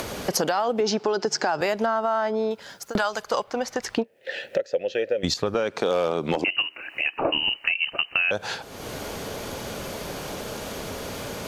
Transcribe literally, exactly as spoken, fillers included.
Co dál? Běží politická vyjednávání. Jste dál takto optimistický? Tak samozřejmě ten výsledek uh, mohl